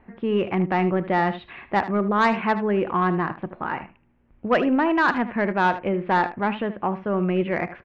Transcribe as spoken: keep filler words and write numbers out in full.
Turkey and Bangladesh that rely heavily on that supply. What you might not have heard about is that Russia is also a major exporter